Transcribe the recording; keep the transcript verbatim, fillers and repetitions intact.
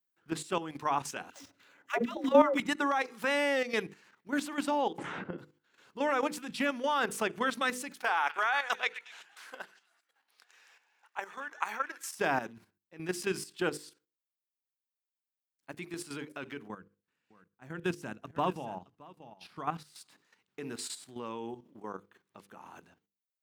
the sowing process. Right? But Lord, we did the right thing, and where's the result? Lord, I went to the gym once. Like, where's my six pack, right? Like, I heard, I heard it said, and this is just, I think this is a, a good word. I heard this said, above all, above all, trust in the slow work of God.